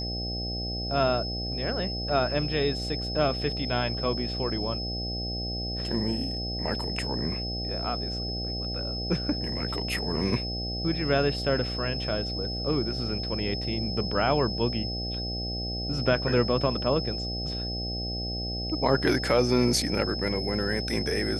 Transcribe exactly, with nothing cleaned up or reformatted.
Uh, nearly. Uh, M J is six, uh, fifty-nine, Kobe's forty-one. Give me Michael Jordan. Yeah, obviously. Like, what the hell? Give me Michael Jordan. Who would you rather start a franchise with? Oh, this was in twenty eighteen. The Brow or Boogie? This is back when they were both on the Pelicans. Marcus Cousins, he's never been a winner. Anthony Davis.